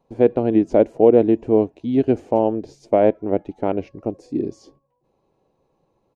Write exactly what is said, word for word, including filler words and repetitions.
fällt noch in die Zeit vor der Liturgiereform des Zweiten Vatikanischen Konzils.